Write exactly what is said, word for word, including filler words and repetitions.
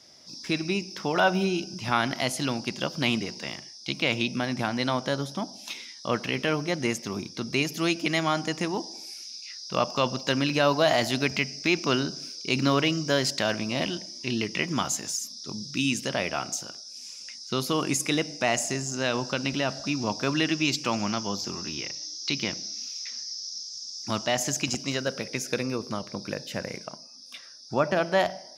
फिर भी थोड़ा भी ध्यान ऐसे लोगों की तरफ नहीं देते हैं, ठीक है। हीट माने ध्यान देना होता है दोस्तों। और ट्रेटर हो गया देशद्रोही। तो देशद्रोही किन्हें मानते थे वो, तो आपको अब उत्तर मिल गया होगा, educated people ignoring the starving and illiterate masses. तो B is the right answer. सो सो इसके लिए पैसेज वो करने के लिए आपकी वोकेबुलरी भी स्ट्रॉन्ग होना बहुत ज़रूरी है, ठीक है। और पैसेज की जितनी ज़्यादा प्रैक्टिस करेंगे उतना आप लोगों के लिए अच्छा रहेगा। What are the